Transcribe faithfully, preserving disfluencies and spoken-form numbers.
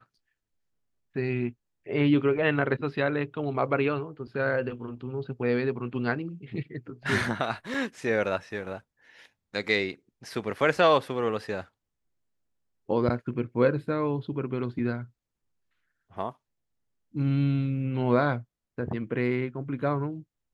Sí. Eh, yo creo que en las redes sociales es como más variado, ¿no? Entonces, de pronto uno se puede ver de pronto un anime. Entonces, Sí, es verdad, sí, es verdad. Ok, ¿super fuerza o super velocidad? o da super fuerza o super velocidad. Ajá. Mm, no da. O sea, siempre es complicado, ¿no?